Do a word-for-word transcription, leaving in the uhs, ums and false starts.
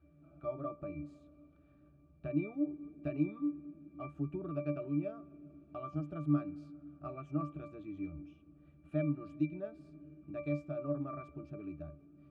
que obre el país. Teniu, tenim el futur de Catalunya a les nostres mans, a les nostres decisions. Fem-nos dignes d'aquesta enorme responsabilitat.